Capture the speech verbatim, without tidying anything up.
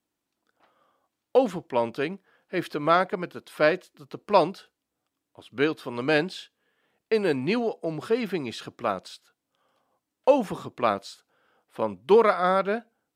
Overplanting heeft te maken met het feit dat de plant, als beeld van de mens, in een nieuwe omgeving is geplaatst, overgeplaatst van dorre aarde